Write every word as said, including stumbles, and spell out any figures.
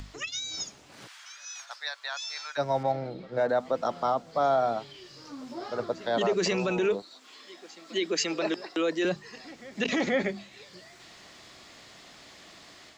Tapi hati-hati lu udah ngomong nggak dapet apa-apa. Dapat Vera. Jadi gue simpen dulu. Jadi gue simpen dulu aja lah.